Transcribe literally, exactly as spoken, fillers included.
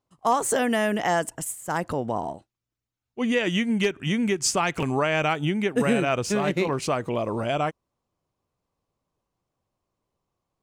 also known as a cycle ball. Well, yeah, you can get you can get cycle and rad out. You can get rad out of cycle or cycle out of rad. I